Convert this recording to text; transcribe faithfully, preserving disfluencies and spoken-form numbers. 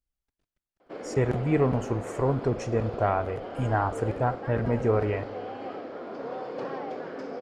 Servirono sul fronte occidentale, in Africa, nel Medio Oriente.